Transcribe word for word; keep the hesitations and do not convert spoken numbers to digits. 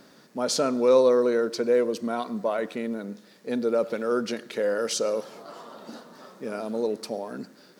My son Will earlier today was mountain biking and ended up in urgent care, so, you know, I'm a little torn.